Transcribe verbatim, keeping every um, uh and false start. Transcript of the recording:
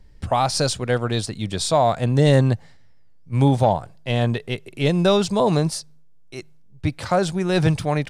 process whatever it is that you just saw, and then move on. And in those moments, it, because we live in twenty